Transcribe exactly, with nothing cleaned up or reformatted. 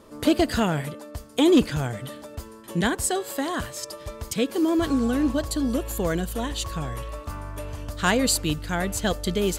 Pick a card, any card. Not so fast. Take a moment and learn what to look for in a flashcard. Higher speed cards help today's